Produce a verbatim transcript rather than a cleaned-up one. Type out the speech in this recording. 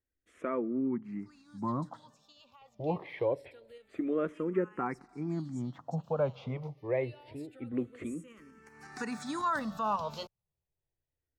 saúde, bancos, workshop, simulação de ataque em ambiente corporativo, Red Team e Blue Team. But if you are involved in